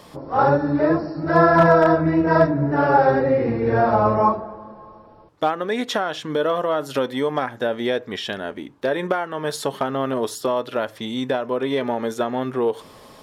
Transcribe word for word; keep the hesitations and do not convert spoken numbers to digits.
برنامه چشم به راه را از رادیو مهدویت میشنوید. در این برنامه سخنان استاد رفیعی درباره امام زمان رخ